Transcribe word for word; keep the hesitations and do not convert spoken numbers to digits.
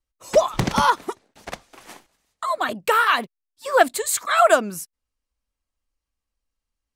Oh my God! You have two scrotums!